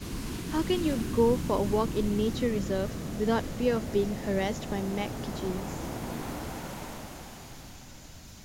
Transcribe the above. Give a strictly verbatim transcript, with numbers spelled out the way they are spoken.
How can you go for a walk in nature reserve without fear of being harassed by macaques?